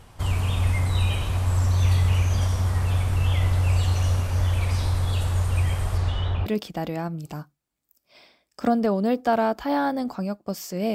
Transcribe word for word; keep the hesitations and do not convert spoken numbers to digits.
를 기다려야 합니다. 그런데 오늘따라 타야 하는 광역버스에